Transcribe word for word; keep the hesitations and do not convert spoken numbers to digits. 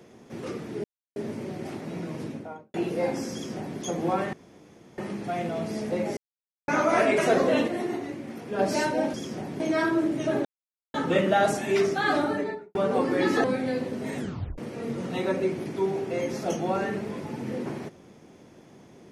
uh, three x sub one minus x x sub three plus then last is one over negative two x sub one